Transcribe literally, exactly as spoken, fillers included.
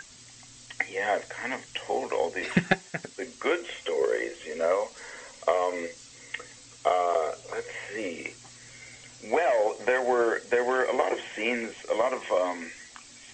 yeah, I've kind of told all these the good stories, you know. Um, uh, let's see. Well, there were there were a lot of scenes, a lot of um,